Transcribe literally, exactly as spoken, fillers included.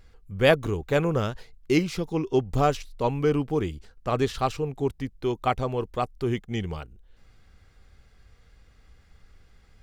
ব্যগ্র কেননা এই সকল অভ্যাস স্তম্ভের উপরেই তাঁদের শাসন কর্তৃত্ব কাঠামোর প্রাত্যহিক নির্মাণ